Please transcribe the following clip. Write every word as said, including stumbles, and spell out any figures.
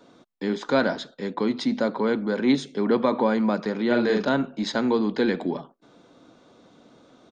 Euskaraz ekoitzitakoek, berriz, Europako hainbat herrialdetan izango dute lekua.